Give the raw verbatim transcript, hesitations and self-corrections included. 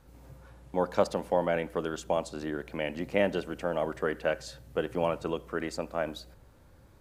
more custom formatting for the responses to your commands. You can just return arbitrary text, but if you want it to look pretty, sometimes